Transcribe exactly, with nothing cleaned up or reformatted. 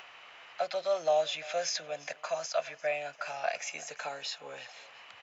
A total loss refers to when the cost of repairing a car exceeds the car's worth.